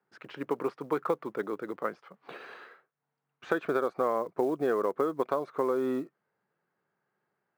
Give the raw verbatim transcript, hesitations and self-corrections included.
czyli po prostu bojkotu tego, tego państwa. Przejdźmy teraz na południe Europy, bo tam z kolei